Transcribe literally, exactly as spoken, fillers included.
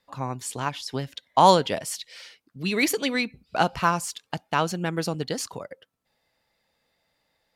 com slash Swiftologist. We recently re- uh, passed a thousand members on the Discord.